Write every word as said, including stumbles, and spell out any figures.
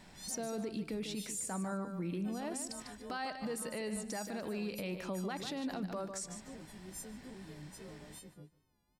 So the Eco Chic Summer Reading List, but this is definitely a collection of books.